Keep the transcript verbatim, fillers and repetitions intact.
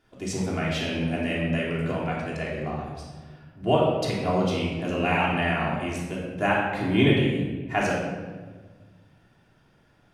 this information and then they would have gone back to their daily lives. What technology has allowed now is that that community has a